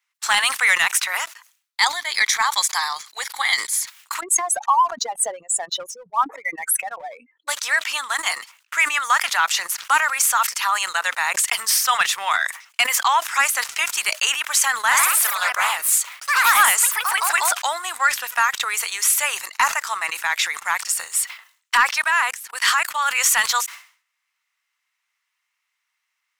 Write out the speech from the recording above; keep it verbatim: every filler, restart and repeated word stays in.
Planning for your next trip? Elevate your travel style with Quince. Quince has all the jet-setting essentials you'll want for your next getaway. Like European linen, premium luggage options, buttery soft Italian leather bags, and so much more. And is all priced at fifty to eighty percent less than similar brands. Plus, Quince only works with factories that use safe and ethical manufacturing practices. Pack your bags with high-quality essentials